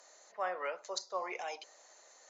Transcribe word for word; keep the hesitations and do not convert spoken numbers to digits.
Inquirer for story I D.